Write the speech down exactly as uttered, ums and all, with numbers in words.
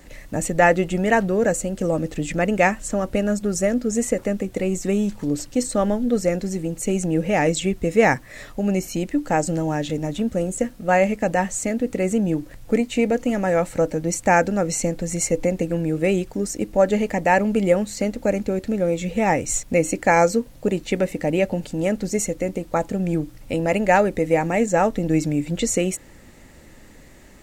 Na cidade de Mirador, a cem quilômetros de Maringá, são apenas duzentos e setenta e três veículos, que somam duzentos e vinte e seis mil reais de I P V A. O município, caso não haja inadimplência, vai arrecadar cento e treze mil. Curitiba tem a maior frota do estado, novecentos e setenta e um mil veículos, e pode arrecadar um bilhão cento e quarenta e oito milhões de reais. Nesse caso, Curitiba ficaria com quinhentos e setenta e quatro mil. Em Maringá, o I P V A mais alto em dois mil e vinte e seis